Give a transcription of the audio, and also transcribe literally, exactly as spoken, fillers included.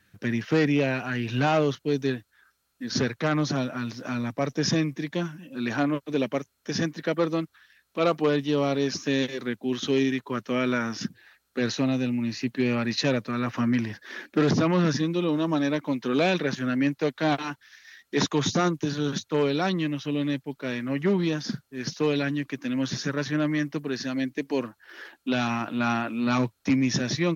periferia, aislados pues de cercanos a, a, a la parte céntrica, lejanos de la parte céntrica, perdón, para poder llevar este recurso hídrico a todas las personas del municipio de Barichara, a todas las familias. Pero estamos haciéndolo de una manera controlada. El racionamiento acá es constante, eso es todo el año, no solo en época de no lluvias, es todo el año que tenemos ese racionamiento precisamente por la, la, la optimización